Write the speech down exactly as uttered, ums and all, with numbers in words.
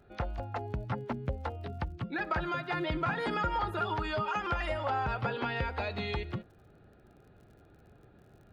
Ne balma jani balima mozo uyo amayewa balma yakadi